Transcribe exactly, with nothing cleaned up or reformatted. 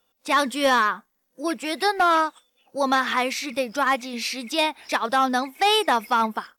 将军啊，我觉得呢，我们还是得抓紧时间找到能飞的方法。